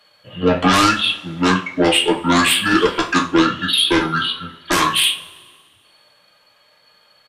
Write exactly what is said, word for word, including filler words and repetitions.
Mowbray's movement was adversely affected by his service in France.